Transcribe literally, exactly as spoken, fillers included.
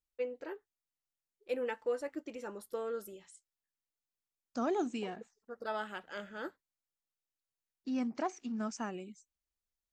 encuentra en una cosa que utilizamos todos los días. Todos los días. No trabajar, ajá. Y entras y no sales.